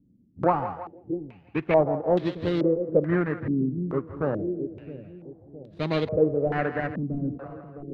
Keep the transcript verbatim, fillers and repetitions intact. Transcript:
Why? Because an educated community is fair. Some other places I had got somebody